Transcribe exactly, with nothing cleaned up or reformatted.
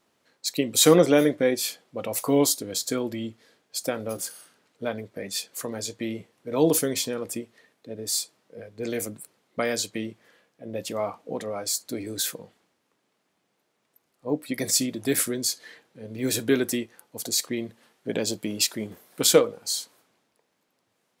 Scheme Personas landing page, but of course there is still the standard landing page from S A P with all the functionality that is uh, delivered by S A P and that you are authorized to use for. Hope you can see the difference in the usability of the screen with S A P Scheme Personas.